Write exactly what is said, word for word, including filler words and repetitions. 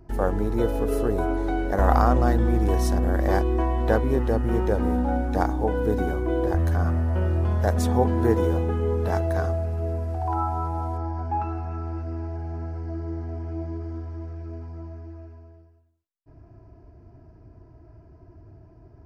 for our media for free at our online media center at w w w dot hope video dot com. That's hope video dot com.